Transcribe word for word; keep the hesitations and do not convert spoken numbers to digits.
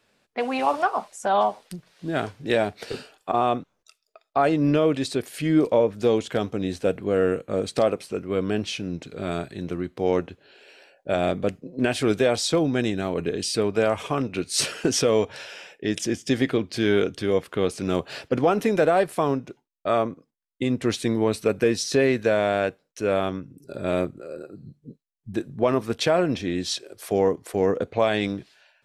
that we all know. So yeah, yeah. Um, I noticed a few of those companies that were uh, startups that were mentioned uh, in the report, uh, but naturally there are so many nowadays. So there are hundreds. So it's it's difficult to to of course to know. But one thing that I found um, interesting was that they say that um, uh, the, one of the challenges for for applying